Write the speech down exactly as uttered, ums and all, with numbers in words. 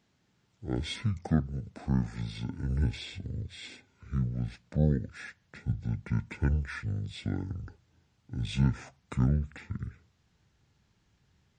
As he couldn't prove his innocence, he was brought to the detention zone as if guilty.